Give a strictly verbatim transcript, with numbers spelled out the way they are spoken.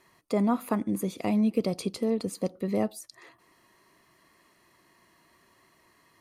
Dennoch fanden sich einige der Titel des Wettbewerbs